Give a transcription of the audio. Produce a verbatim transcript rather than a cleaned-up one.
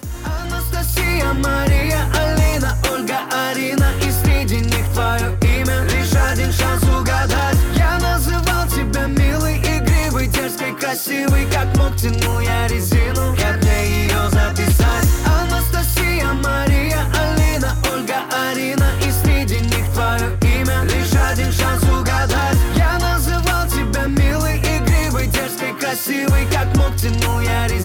Анастасия, Мария, Алина, Ольга, Арина, и среди них твое имя. Лишь один шанс угадать. Я называл тебя милой, игривой, дерзкой, красивой. Как мог, тянул я резину, как мне ее записать? Анастасия, Мария, Алина, Ольга, Арина, и среди них твое имя. Лишь один шанс угадать. Я называл тебя милой, игривой, дерзкой, красивой. Как мог, тянул я резину.